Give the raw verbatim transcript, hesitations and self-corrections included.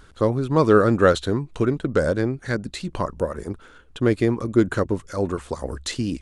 So his mother undressed him, put him to bed, and had the teapot brought in to make him a good cup of elderflower tea.